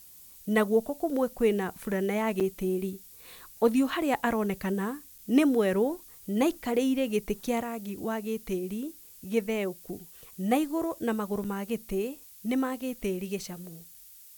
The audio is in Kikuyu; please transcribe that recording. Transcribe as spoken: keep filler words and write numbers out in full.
na guoko kumwe kwina fulana ya gitiri. Uthiu haria aronekana ni mweru na ikarĩire gĩtĩ kĩa rangi wa gĩtĩri gĩtheuku, na igũrũ na magũrũ ma gĩtĩ nĩ ma gĩtĩri gĩcamu.